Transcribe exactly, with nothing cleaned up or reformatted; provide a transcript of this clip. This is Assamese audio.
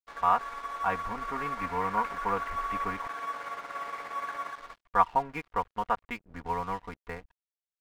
পাঁচ আভ্যন্তৰীণ বিৱৰণৰ ওপৰত ভিত্তি কৰি প্ৰাসংগিক প্ৰত্নতাত্ত্বিক বিৱৰণৰ সৈতে